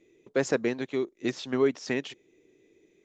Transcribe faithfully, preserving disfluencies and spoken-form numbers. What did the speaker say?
percebendo que eu, esses mil e oitocentos